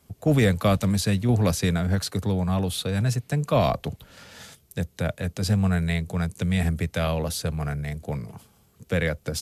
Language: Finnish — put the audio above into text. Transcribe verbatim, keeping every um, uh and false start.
kuvien kaatamisen juhla siinä yhdeksänkymmentäluvun alussa ja ne sitten kaatu. Että, että semmoinen niin kuin, että miehen pitää olla semmoinen niin kuin periaatteessa